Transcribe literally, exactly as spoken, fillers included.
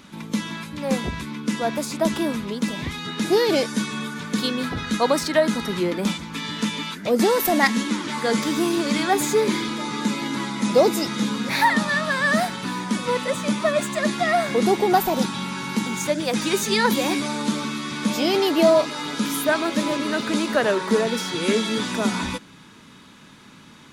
ねえ、私だけを見て。クール。君、面白いこと言うね。お嬢様。ご機嫌うるわしい。ドジ。はあ、私失敗しちゃった。男勝り。一緒に野球しようぜ。じゅうにびょう。貴様と闇の国から送られし英雄か。